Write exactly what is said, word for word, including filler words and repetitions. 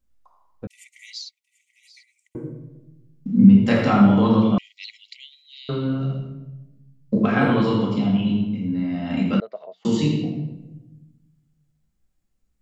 محتاج على الموضوع ده بصراحة وبحاول اظبط يعني ايه ان يبقى ده تخصصي